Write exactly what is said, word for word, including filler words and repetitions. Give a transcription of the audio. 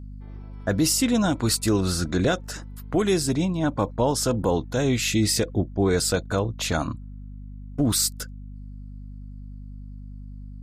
Обессиленно опустил взгляд. В поле зрения попался болтающийся у пояса колчан. Пуст.